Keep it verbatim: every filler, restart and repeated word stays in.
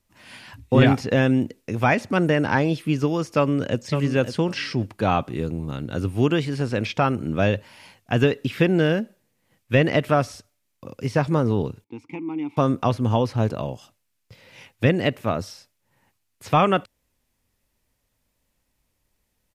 Und ja. ähm, weiß man denn eigentlich, wieso es dann äh, Zivilisationsschub gab irgendwann? Also wodurch ist das entstanden? Weil, also ich finde, wenn etwas, ich sag mal so, das kennt man ja vom, aus dem Haushalt auch. Wenn etwas zweihundert